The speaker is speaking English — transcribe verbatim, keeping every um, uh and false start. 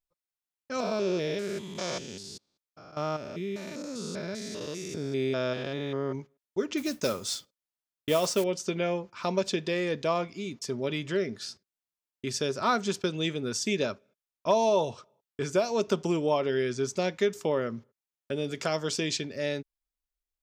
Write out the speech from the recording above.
Oh, uh, where'd you get those? He also wants to know how much a day a dog eats and what he drinks. He says, I've just been leaving the seat up. Oh, is that what the blue water is? It's not good for him. And then the conversation ends.